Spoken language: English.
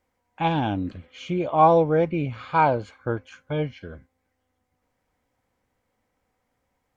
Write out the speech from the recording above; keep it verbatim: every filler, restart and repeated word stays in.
And she already has her treasure.